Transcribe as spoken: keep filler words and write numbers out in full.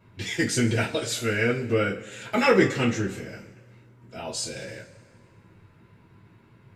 Dixon Dallas fan, but I'm not a big country fan, I'll say.